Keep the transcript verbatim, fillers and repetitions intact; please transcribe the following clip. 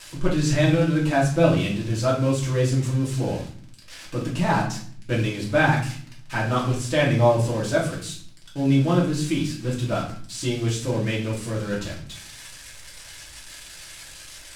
put his hand under the cat's belly and did his utmost to raise him from the floor. But the cat, bending his back, had, notwithstanding all Thor's efforts, only one of his feet lifted up, seeing which Thor made no further attempt.